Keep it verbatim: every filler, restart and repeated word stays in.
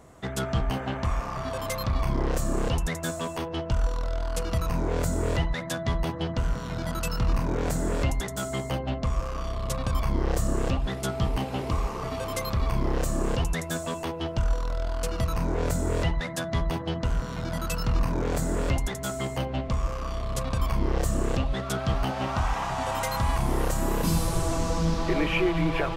Initiating jump.